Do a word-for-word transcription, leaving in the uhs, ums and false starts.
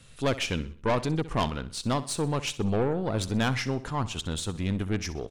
Flexion brought into prominence not so much the moral as the national consciousness of the individual.